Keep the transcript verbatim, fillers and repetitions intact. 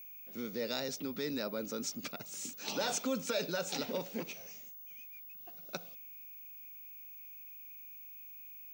Vera heißt nur Behinde, aber ansonsten passt. Lass gut sein, lass laufen.